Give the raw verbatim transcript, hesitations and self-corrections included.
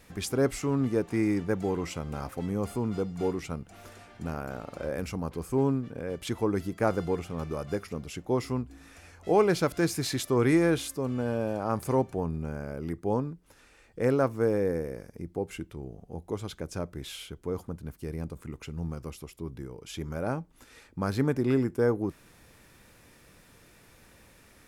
επιστρέψουν, γιατί δεν μπορούσαν να αφομοιωθούν, δεν μπορούσαν να ενσωματωθούν, ψυχολογικά δεν μπορούσαν να το αντέξουν, να το σηκώσουν. Όλες αυτές τις ιστορίες των ανθρώπων λοιπόν έλαβε υπόψη του ο Κώστας Κατσάπης, που έχουμε την ευκαιρία να τον φιλοξενούμε εδώ στο στούντιο σήμερα, μαζί με τη Λίλη Τέγου.